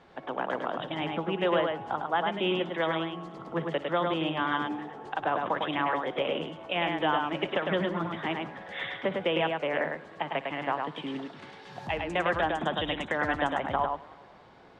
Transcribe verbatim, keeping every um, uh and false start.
what the weather was. And I believe it was eleven days of drilling, with the drill being on about fourteen hours a day. And um, it's a really long time to stay up there at that kind of altitude. I've never done such an experiment on myself.